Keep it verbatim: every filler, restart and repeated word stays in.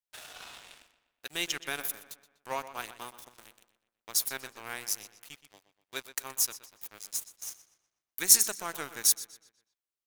The major benefit brought by Imam Khomeini was familiarizing people with the concept of resistance. This is the part of this